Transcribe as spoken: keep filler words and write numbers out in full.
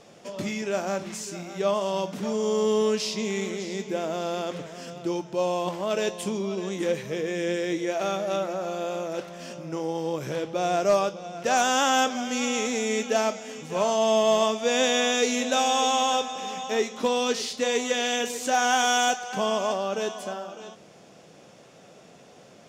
پیرن سیاه پوشیدم دوباره توی هیئت نوح برات دم میدم واویلا ای کشته صد پاره تن